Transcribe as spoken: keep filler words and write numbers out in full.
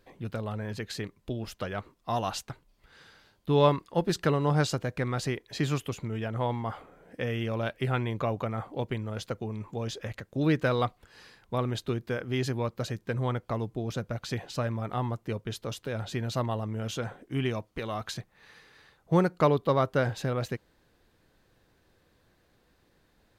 Jutellaan ensiksi puusta ja alasta. Tuo opiskelun ohessa tekemäsi sisustusmyyjän homma ei ole ihan niin kaukana opinnoista kuin voisi ehkä kuvitella. Valmistuit viisi vuotta sitten huonekalupuusepäksi Saimaan ammattiopistosta ja siinä samalla myös ylioppilaaksi. Huonekalut ovat selvästi